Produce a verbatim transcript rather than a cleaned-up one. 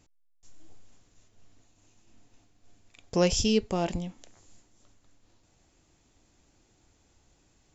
плохие парни